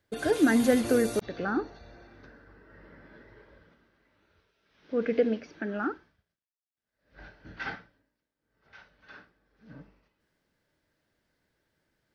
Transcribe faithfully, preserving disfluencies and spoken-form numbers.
மஞ்சள் தூள் போட்டுக்கலாம். போட்டுட்டு மிக்ஸ் பண்ணலாம்.